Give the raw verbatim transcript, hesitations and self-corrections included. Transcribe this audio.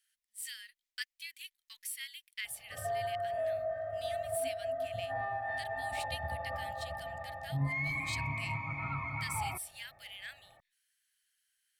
जर अत्यधिक oxalic acid असलेले अन्न नियमित सेवन केले तर पौष्टिक घटकांची कमतरता उद्भवू शकते. तसेच या परिणामी